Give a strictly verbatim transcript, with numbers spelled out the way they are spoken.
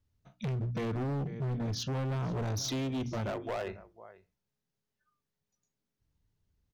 en Perú, Venezuela, Brasil y Paraguay.